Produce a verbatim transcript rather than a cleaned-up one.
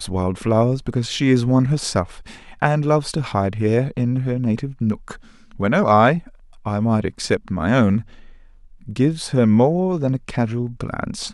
wildflowers because she is one herself, and loves to hide here in her native nook, where no eye, I might except my own, gives her more than a casual glance.